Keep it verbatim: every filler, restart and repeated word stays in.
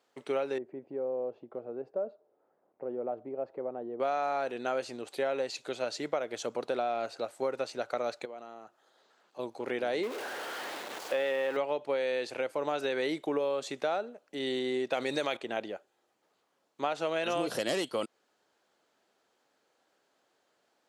estructural de edificios y cosas de estas, rollo las vigas que van a llevar en naves industriales y cosas así para que soporte las, las fuerzas y las cargas que van a, a ocurrir ahí. Eh, luego pues reformas de vehículos y tal, y también de maquinaria. Más o menos... Es muy genérico, ¿no?